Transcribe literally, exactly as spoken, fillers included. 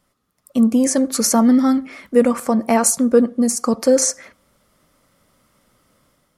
In diesem Zusammenhang wird auch von ersten Bündnis Gottes